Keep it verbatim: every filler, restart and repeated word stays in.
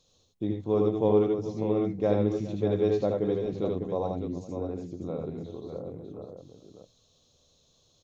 Pink Floyd'un favori kısmının gelmesi için beni beş dakika bekletiyordum falan gibisinden espriler dönüyor sosyal medyada.